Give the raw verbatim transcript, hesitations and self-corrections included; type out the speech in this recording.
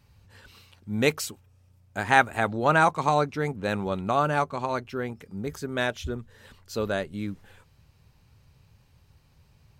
Mix, uh, have have one alcoholic drink, then one non-alcoholic drink. Mix and match them so that you